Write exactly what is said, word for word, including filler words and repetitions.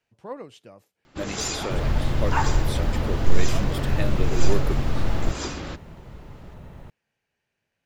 proto stuff. Many societies partner with such corporations to handle the work of